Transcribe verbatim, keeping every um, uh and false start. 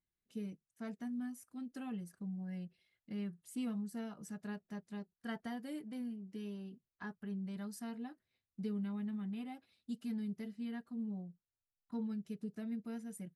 que faltan más controles, como de, eh, sí, vamos a, o sea, tra- tra- tra- tratar de, de, de aprender a usarla de una buena manera y que no interfiera como, como en que tú también puedas hacer